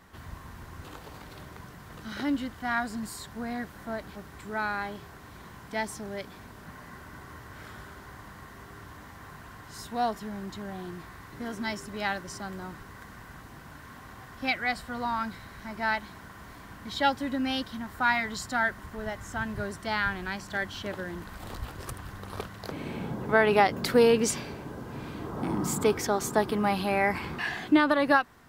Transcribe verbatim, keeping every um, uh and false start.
A hundred thousand square foot of dry, desolate, sweltering terrain. Feels nice to be out of the sun though. Can't rest for long. I got a shelter to make and a fire to start before that sun goes down and I start shivering. I've already got twigs and sticks all stuck in my hair. Now that I got